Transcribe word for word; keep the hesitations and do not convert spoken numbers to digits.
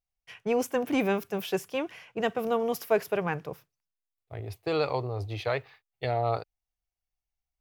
nieustępliwym w tym wszystkim i na pewno mnóstwo eksperymentów. Tak, jest tyle od nas dzisiaj. Ja